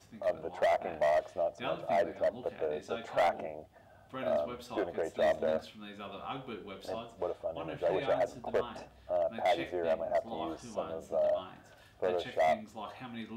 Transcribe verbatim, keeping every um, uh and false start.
of the tracking box, not so much iDetect, but the, the tracking. Brendan's um, website doing a great job there. From these other UGBoot websites. What a fun image. I wish I had clipped uh, Patty's ear. I might have to use some of uh, Photoshop. They check things like how many